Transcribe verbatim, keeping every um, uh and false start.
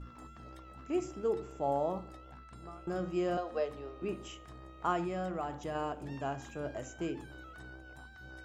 Please look for Manervia when you reach Ayer Rajah Industrial Estate.